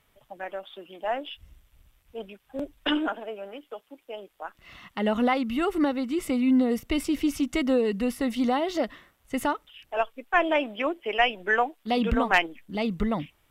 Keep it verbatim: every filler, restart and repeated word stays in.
en valeur ce village et du coup rayonner sur tout le territoire. Alors l'ail bio, vous m'avez dit, c'est une spécificité de, de ce village, c'est ça? Alors c'est pas l'ail bio, c'est l'ail blanc l'ail de blanc. Lomagne. L'ail blanc.